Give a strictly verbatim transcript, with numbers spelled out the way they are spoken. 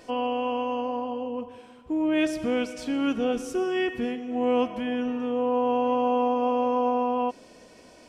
whispers to the sleeping world below.